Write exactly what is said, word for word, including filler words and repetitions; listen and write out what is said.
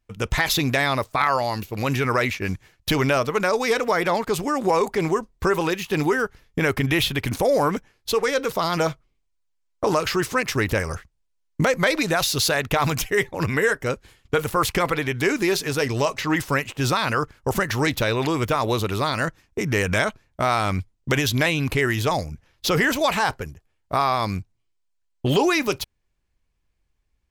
the passing down of firearms from one generation to another. But no, we had to wait on because we're woke and we're privileged and we're, you know, conditioned to conform. So we had to find a, a luxury French retailer. Maybe that's the sad commentary on America, that the first company to do this is a luxury French designer or French retailer. Louis Vuitton was a designer. He did now. Um, but his name carries on. So here's what happened. Um, Louis Vuitton